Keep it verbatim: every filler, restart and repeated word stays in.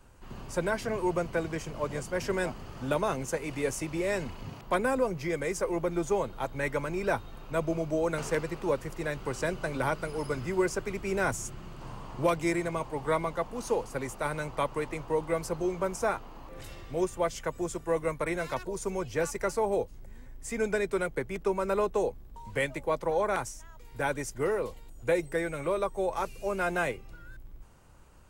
Sa National Urban Television Audience Measurement, lamang sa A B S C B N. Panalo ang G M A sa Urban Luzon at Mega Manila na bumubuo ng seventy-two at fifty-nine percent ng lahat ng urban viewers sa Pilipinas. Wagi rin ang mga programang Kapuso sa listahan ng top rating program sa buong bansa. Most watched Kapuso program pa rin ang Kapuso Mo, Jessica Soho. Sinundan ito ng Pepito Manaloto, twenty-four Oras, Daddy's Girl, Daig Kayo ng Lola Ko at O Nanay.